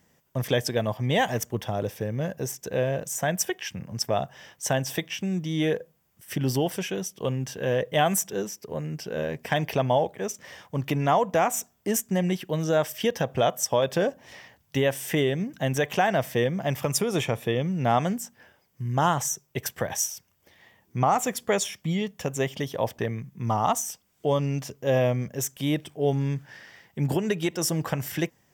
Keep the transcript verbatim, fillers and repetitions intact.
und vielleicht sogar noch mehr als brutale Filme, ist äh, Science Fiction. Und zwar Science Fiction, die philosophisch ist und äh, ernst ist und äh, kein Klamauk ist. Und genau das ist nämlich unser vierter Platz heute. Der Film, ein sehr kleiner Film, ein französischer Film namens Mars Express. Mars Express spielt tatsächlich auf dem Mars. Und ähm, es geht um, im Grunde geht es um Konflikt